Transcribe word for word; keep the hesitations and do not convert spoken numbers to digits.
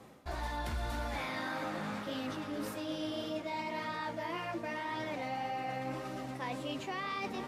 Can't you see that I burn brighter? 'Cause you tried to